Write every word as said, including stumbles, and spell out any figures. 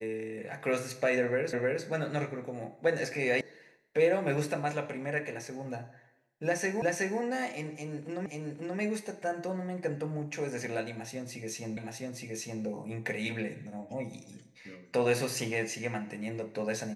eh, Across the Spider-Verse. Bueno, no recuerdo cómo. Bueno, es que hay. Pero me gusta más la primera que la segunda. La, segu la segunda en, en, no, en, no me gusta tanto, no me encantó mucho. Es decir, la animación sigue siendo, la animación sigue siendo increíble, ¿no? Y, y todo eso sigue, sigue manteniendo toda esa